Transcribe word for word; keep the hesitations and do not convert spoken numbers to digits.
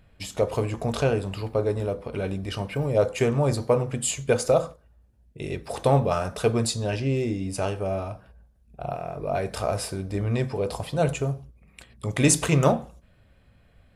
Jusqu'à preuve du contraire, ils n'ont toujours pas gagné la, la Ligue des Champions. Et actuellement, ils n'ont pas non plus de superstar. Et pourtant, bah, très bonne synergie. Et ils arrivent à, à, bah, être, à se démener pour être en finale, tu vois. Donc l'esprit, non.